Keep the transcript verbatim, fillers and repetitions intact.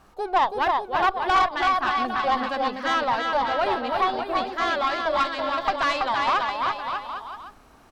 กูบอกว่ารอบๆในสามหนึ่งตัวมันจะมีห้าร้อยตัวเพราะว่าอยู่ในห้องมีห้าร้อยตัวไงมึงไม่เข้าใจหรอ